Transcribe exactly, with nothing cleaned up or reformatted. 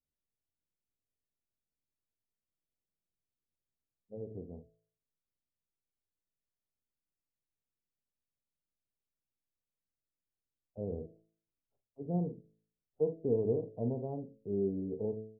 Evet hocam. Evet. Hocam çok doğru ama ben e,